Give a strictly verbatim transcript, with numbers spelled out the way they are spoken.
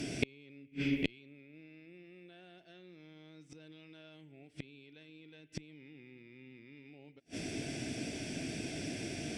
إنا أنزلناه في ليلة مباركة